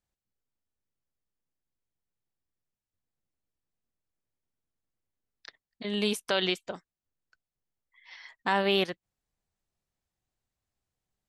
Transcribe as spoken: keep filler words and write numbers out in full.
Listo, listo. A ver,